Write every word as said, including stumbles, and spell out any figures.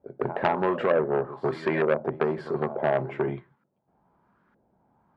The camel driver was seated at the base of a palm tree.